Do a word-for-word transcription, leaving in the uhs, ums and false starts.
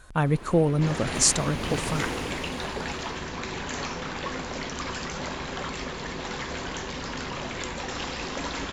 I recall another historical fact.